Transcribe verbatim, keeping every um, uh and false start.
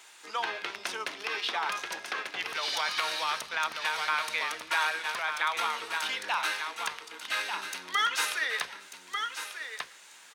No interpolation. If no one no one clap, no one get dull, scratch a one killer, killer. Mercy.